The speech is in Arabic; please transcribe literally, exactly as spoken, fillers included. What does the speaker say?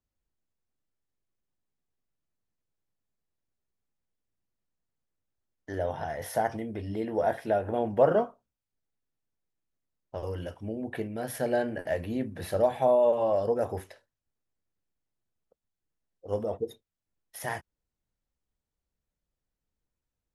لو ه- الساعة اتنين بالليل وأكلة أجيبها من بره، أقول لك ممكن مثلا أجيب بصراحة ربع كفتة. ربع كفتة الساعة.